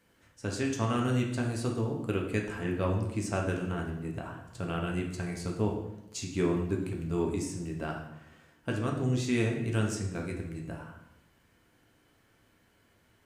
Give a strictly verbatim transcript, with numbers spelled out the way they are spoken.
사실 전하는 입장에서도 그렇게 달가운 기사들은 아닙니다. 전하는 입장에서도 지겨운 느낌도 있습니다. 하지만 동시에 이런 생각이 듭니다.